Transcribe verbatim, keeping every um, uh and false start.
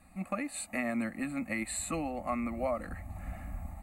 in place, and there isn't a soul on the water.